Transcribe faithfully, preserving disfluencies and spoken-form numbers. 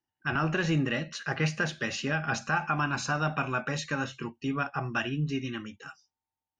En altres indrets, aquesta espècie està amenaçada per la pesca destructiva amb verins i dinamita.